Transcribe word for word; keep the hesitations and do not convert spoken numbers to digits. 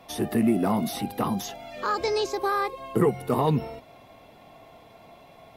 Se det lille ansiktet hans. Ha det, nissepar, ropte han.